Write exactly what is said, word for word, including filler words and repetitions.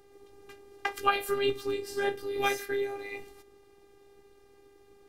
White for me, please. Red, please. White for Yoni.